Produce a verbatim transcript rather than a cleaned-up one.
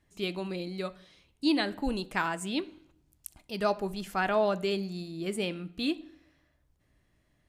Spiego meglio. In alcuni casi, e dopo vi farò degli esempi,